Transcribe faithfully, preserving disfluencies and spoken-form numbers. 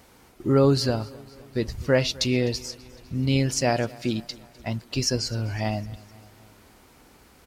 Rosa, with fresh tears, kneels at her feet and kisses her hand.